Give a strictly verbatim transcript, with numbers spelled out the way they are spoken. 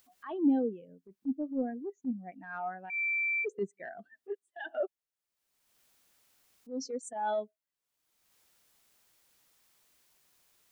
I know you, but people who are listening right now are like, who's this girl? So, introduce yourself.